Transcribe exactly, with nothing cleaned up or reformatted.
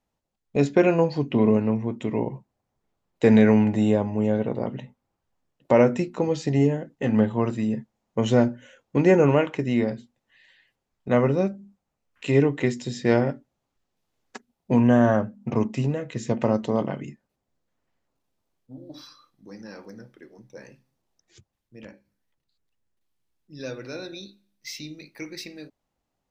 Espero en un futuro, en un futuro tener un día muy agradable. Para ti, ¿cómo sería el mejor día? O sea, un día normal que digas, la verdad, quiero que este sea una rutina que sea para toda la vida. Uf, buena, buena pregunta, ¿eh? Mira, la verdad a mí sí me, creo que sí me gusta